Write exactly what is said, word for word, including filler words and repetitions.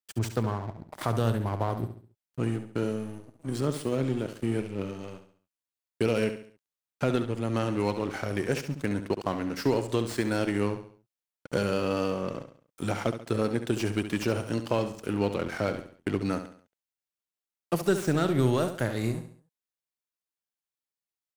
في مجتمع حضاري مع بعضه. طيب نزار، سؤالي الأخير، برأيك هذا البرلمان بوضعه الحالي إيش ممكن نتوقع منه؟ شو أفضل سيناريو أه لحتى نتجه باتجاه إنقاذ الوضع الحالي بلبنان؟ أفضل سيناريو واقعي